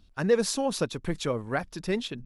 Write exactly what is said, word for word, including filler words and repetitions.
I never saw such a picture of rapt attention.